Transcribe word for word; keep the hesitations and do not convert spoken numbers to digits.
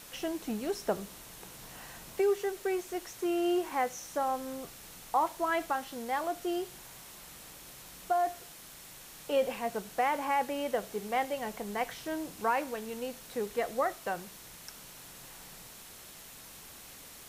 to use them. Fusion three sixty has some offline functionality, but it has a bad habit of demanding a connection right when you need to get work done.